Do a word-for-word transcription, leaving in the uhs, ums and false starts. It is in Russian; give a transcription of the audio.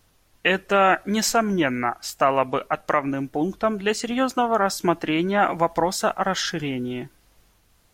Это, несомненно, стало бы отправным пунктом для серьезного рассмотрения вопроса о расширении.